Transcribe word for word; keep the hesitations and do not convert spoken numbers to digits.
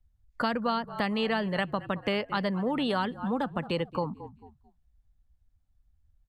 கர்வா தண்ணீரால் நிரப்பப்பட்டு அதன் மூடியால் மூடப்பட்டிருக்கும்.